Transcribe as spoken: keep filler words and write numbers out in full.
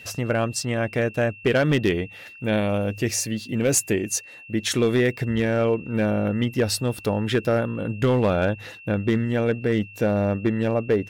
Jasně v rámci nějaké té pyramidy těch svých investic by člověk měl mít jasno v tom, že tam dole by, měly být, by měla být